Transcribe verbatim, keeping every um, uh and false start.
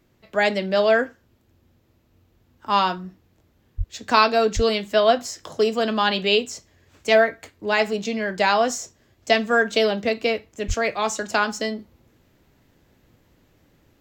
Brandon Miller. Um, Chicago, Julian Phillips. Cleveland, Amani Bates. Derek Lively Junior of Dallas. Denver, Jalen Pickett. Detroit, Austin Thompson.